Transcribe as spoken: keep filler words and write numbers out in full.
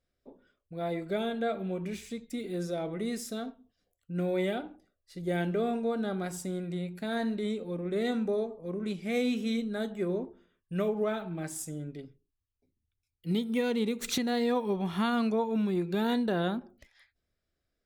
bwa Uganda omu disitulikiti eza Buliisa, Nooya, Kiryandongo na Masindi kandi orurembo oruri haihi naryo n'orwa Masindi. Niryo ririkukirayo obuhango omu Uganda.